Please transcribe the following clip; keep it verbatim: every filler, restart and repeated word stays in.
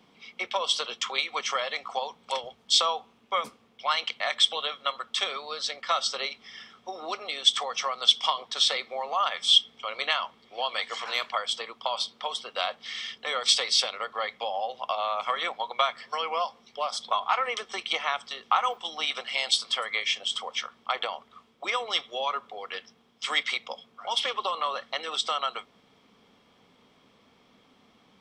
He posted a tweet which read, in quote, well, so blank expletive number two is in custody. Who wouldn't use torture on this punk to save more lives? Joining me now, lawmaker from the Empire State who post posted that, New York State Senator Greg Ball. Uh, how are you? Welcome back. Really well. Blessed. Well, I don't even think you have to, I don't believe enhanced interrogation is torture. I don't. We only waterboarded three people. Right. Most people don't know that, and it was done under